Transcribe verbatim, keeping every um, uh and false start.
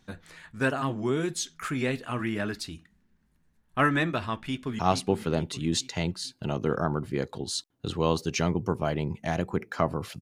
that our words create our reality. I remember how people... Possible for them to use tanks and other armored vehicles, as well as the jungle providing adequate cover for